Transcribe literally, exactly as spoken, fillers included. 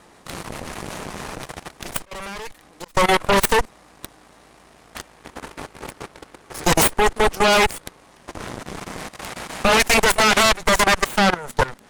Automatic, before posted. It's got a sport mode drive. The only thing it does not have, it doesn't have the fan roof there.